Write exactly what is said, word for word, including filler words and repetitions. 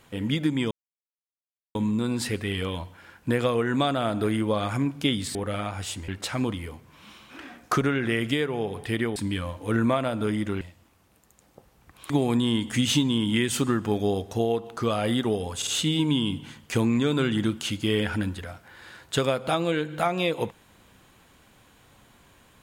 믿음이 없는 세대여 내가 얼마나 너희와 함께 있으라 하시며 참으리요 그를 내게로 데려오며 얼마나 너희를 그리고 오니 귀신이 예수를 보고 곧 그 아이로 심히 경련을 일으키게 하는지라 저가 땅을 땅에 엎